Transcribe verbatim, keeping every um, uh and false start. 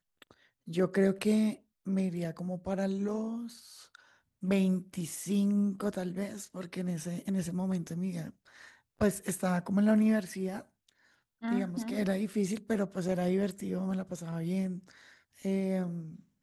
Yo creo que me iría como para los veinticinco tal vez, porque en ese, en ese momento de mi vida, pues estaba como en la universidad, digamos que Ujú. era difícil, pero pues era divertido, me la pasaba bien. em,